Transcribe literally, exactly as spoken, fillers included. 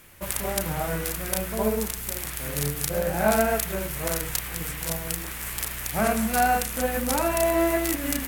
One heart and both say they had the first one, and that they might